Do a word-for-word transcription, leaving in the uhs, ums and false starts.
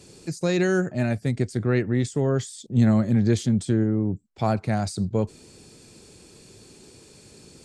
It's later, and I think it's a great resource, you know, in addition to podcasts and books.